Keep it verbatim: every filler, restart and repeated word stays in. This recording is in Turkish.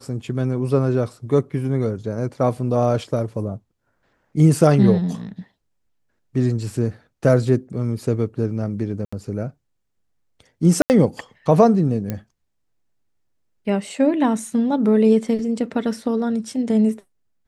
çimene uzanacaksın. Gökyüzünü göreceksin. Etrafında ağaçlar falan. İnsan yok. Hmm. Birincisi tercih etmemin sebeplerinden biri de mesela. İnsan yok. Kafan dinleniyor. Ya şöyle aslında böyle yeterince parası olan için denizde